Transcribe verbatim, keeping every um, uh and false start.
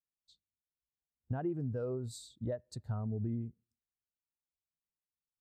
Not even those yet to come will be